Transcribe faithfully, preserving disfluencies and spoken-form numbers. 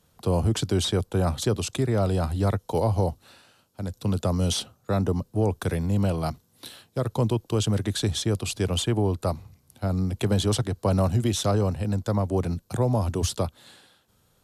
tuo yksityissijoittaja, sijoituskirjailija Jarkko Aho. Hänet tunnetaan myös Random Walkerin nimellä. Jarkko on tuttu esimerkiksi sijoitustiedon sivuilta. Hän kevensi osakepainoaan hyvissä ajoin ennen tämän vuoden romahdusta.